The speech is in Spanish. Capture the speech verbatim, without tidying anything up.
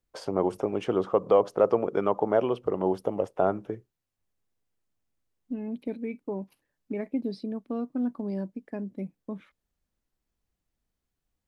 Pues, me gustan mucho los hot dogs. Trato mu- de no comerlos, pero me gustan bastante. Mm, qué rico. Mira que yo sí no puedo con la comida picante. Uf,